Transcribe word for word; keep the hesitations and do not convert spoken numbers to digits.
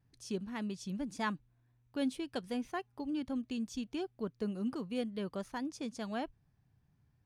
chiếm hai mươi chín phần trăm. Quyền truy cập danh sách cũng như thông tin chi tiết của từng ứng cử viên đều có sẵn trên trang web.